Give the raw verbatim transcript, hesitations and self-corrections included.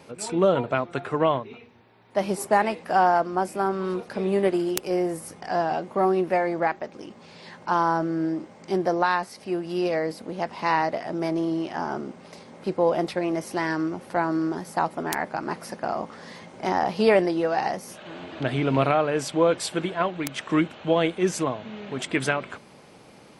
Let's learn about the Quran. The Hispanic uh, Muslim community is uh, growing very rapidly. Um, in the last few years, we have had many um, people entering Islam from South America, Mexico, uh, here in the U S Nahila Morales works for the outreach group Why Islam, which gives out